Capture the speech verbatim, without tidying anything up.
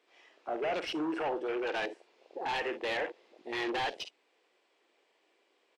I've got a few folders that I've added there, and that's